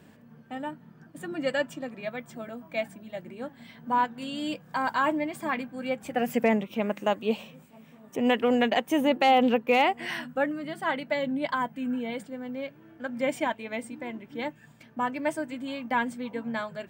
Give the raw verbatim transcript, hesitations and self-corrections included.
है ना। वैसे मुझे तो अच्छी लग रही है, बट छोड़ो कैसी भी लग रही हो। बाकी आ, आज मैंने साड़ी पूरी अच्छी तरह से पहन रखी है, मतलब ये चुन्नट उन्नट अच्छे से पहन रखे है, बट मुझे साड़ी पहननी आती नहीं है, इसलिए मैंने मतलब जैसी आती है वैसी पहन रखी है। बाकी मैं सोची थी एक डांस वीडियो बनाऊँ कर